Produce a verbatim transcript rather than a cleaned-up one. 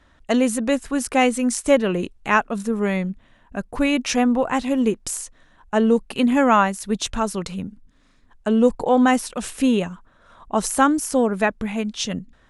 Elizabeth was gazing steadily out of the room, a queer tremble at her lips, a look in her eyes which puzzled him, a look almost of fear, of some sort of apprehension.